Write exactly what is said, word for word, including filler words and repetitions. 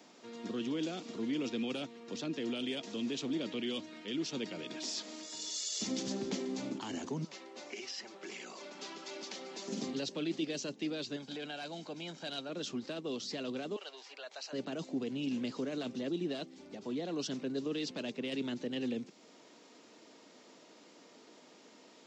Royuela, Rubielos de Mora o Santa Eulalia, donde es obligatorio el uso de cadenas. Aragón es empleo. Las políticas activas de empleo en Aragón comienzan a dar resultados. Se ha logrado reducir la tasa de paro juvenil, mejorar la empleabilidad y apoyar a los emprendedores para crear y mantener el empleo.